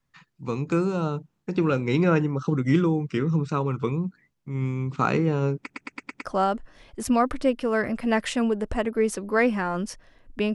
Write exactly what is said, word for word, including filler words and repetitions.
vẫn cứ ờ, nói chung là nghỉ ngơi nhưng mà không được nghỉ luôn, kiểu hôm sau mình vẫn ừm, phải ờ, Club is more particular in connection with the pedigrees of greyhounds being